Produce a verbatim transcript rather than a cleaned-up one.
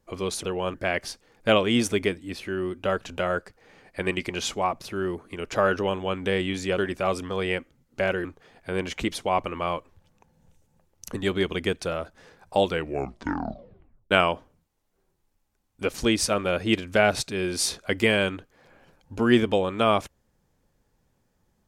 of those other one packs. That'll easily get you through dark to dark, and then you can just swap through, you know, charge one one day, use the thirty thousand milliamp battery, and then just keep swapping them out. And you'll be able to get uh, all-day warmth. Now, the fleece on the heated vest is, again, breathable enough